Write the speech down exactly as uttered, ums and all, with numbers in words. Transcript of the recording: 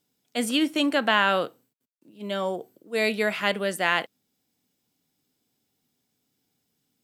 As you think about, you know, where your head was at,